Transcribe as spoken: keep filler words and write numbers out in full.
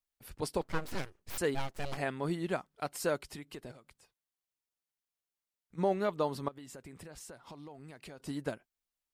För på stopplarm fem säger han till Hem och Hyra att söktrycket är högt. Många av dem som har visat intresse har långa kötider.